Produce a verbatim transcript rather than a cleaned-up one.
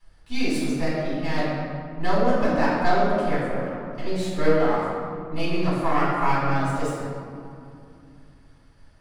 Fuse was that he had no one but that fellow to care for him, and he strode off, naming a farm five miles distant.